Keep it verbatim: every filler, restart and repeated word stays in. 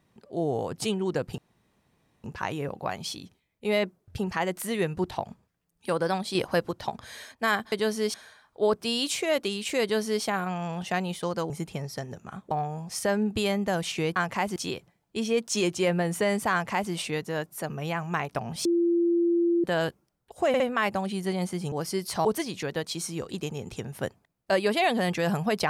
我进入的品牌也有关系，因为品牌的资源不同，有的东西也会不同。那就是我的确的确就是像轩你说的，我是天生的嘛，从身边的学长开始姐一些姐姐们身上开始学着怎么样卖东西的，会卖东西这件事情，我是从我自己觉得其实有一点点天分。呃，有些人可能觉得很会讲